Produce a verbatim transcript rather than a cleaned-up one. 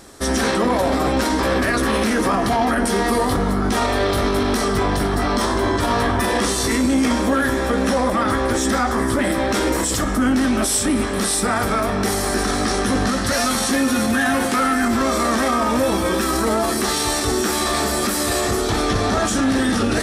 Ask me if I wanted to go. It needed work before I could stop a thing. Stripping in the seat beside her. Put the pedal to the metal, burning rubber all over the floor. Pushing me the